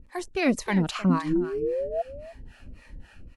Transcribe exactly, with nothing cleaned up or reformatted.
Her spirits were not high.